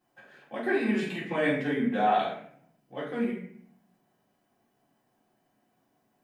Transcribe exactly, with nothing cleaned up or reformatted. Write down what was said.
Why couldn't you just keep playing until you die? Why couldn't you